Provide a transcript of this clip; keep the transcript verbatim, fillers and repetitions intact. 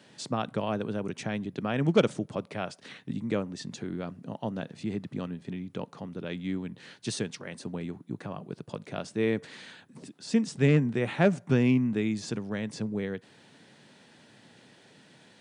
smart guy that was able to change your domain. And we've got a full podcast that you can go and listen to um, on that. If you head to beyond infinity dot com dot a u and just search ransomware, you'll, you'll come up with a podcast there. Since then, there have been these sort of ransomware